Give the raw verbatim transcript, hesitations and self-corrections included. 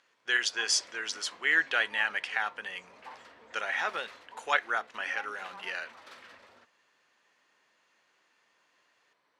there's this there's this weird dynamic happening that I haven't quite wrapped my head around yet.